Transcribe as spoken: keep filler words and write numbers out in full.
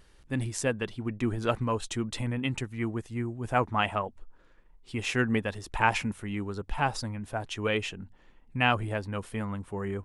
Then he said that he would do his utmost to obtain an interview with you without my help. He assured me that his passion for you was a passing infatuation. Now he has no feeling for you.